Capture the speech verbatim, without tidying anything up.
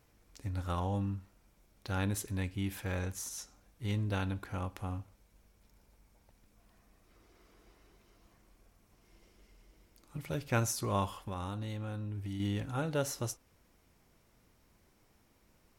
den Raum deines Energiefelds in deinem Körper. Und vielleicht kannst du auch wahrnehmen, wie all das, was